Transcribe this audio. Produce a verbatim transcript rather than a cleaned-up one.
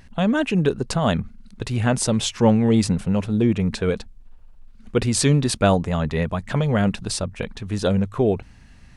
I imagined at the time that he had some strong reason for not alluding to it, but he soon dispelled the idea by coming round to the subject of his own accord.